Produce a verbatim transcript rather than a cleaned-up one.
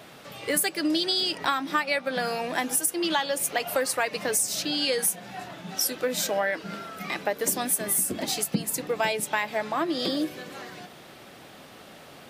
It's like a mini um, hot air balloon, and this is gonna be Lila's like first ride because she is super short. But this one, since she's being supervised by her mommy,